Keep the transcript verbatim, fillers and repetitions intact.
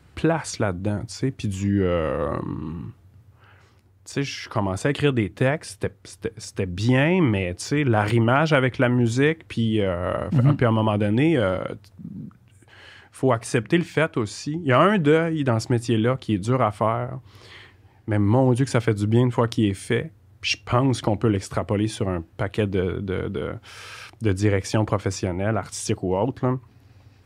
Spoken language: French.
place là-dedans, tu sais, puis du... Euh, tu sais, je commençais à écrire des textes, c'était, c'était, c'était bien, mais tu sais, l'arrimage avec la musique, puis, euh, mm-hmm. puis à un moment donné, il euh, faut accepter le fait aussi. Il y a un deuil dans ce métier-là qui est dur à faire, mais mon Dieu que ça fait du bien une fois qu'il est fait. Puis je pense qu'on peut l'extrapoler sur un paquet de, de, de, de directions professionnelles, artistiques ou autres, là.